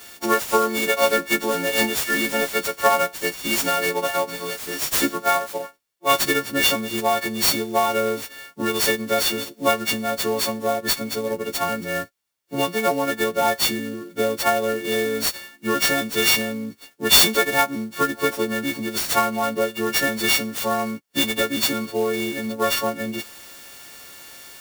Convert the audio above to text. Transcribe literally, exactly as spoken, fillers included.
Work for me to other people in the industry, even if it's a product that he's not able to help me with, is super powerful. Lots of information that you walk and you see a lot of real estate investors leveraging that tool, so I'm glad we spent a little bit of time there. One thing I want to go back to, though, Tyler, is your transition, which seems like it happened pretty quickly. Maybe you can give us a timeline, but your transition from being a W two employee in the restaurant industry